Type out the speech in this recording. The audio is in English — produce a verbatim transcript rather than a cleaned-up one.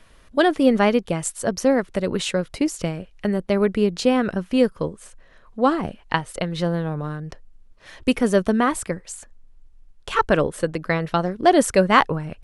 One of the invited guests observed that it was Shrove Tuesday and that there would be a jam of vehicles. "Why?" asked M. Gillenormand. "Because of the maskers." "Capital," said the grandfather. "Let us go that way.